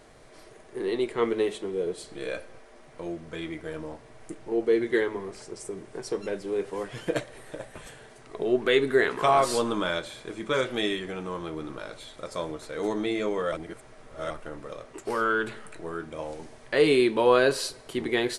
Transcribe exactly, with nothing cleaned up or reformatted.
And any combination of those. Yeah. Old baby grandma. Old baby grandmas. That's the that's what bed's really for. Old baby grandmas. Cog won the match. If you play with me, you're gonna normally win the match. That's all I'm gonna say. Or me, or uh, Doctor Umbrella. Word. Word dog. Hey boys, keep it gangsta.